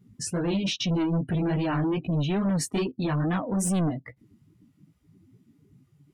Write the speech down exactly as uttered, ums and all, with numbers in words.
slovenščine in primerjalne književnosti Jana Ozimek.